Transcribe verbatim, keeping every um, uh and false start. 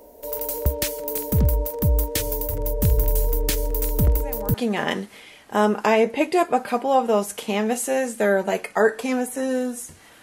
I'm working on. Um, I picked up a couple of those canvases. They're like art canvases.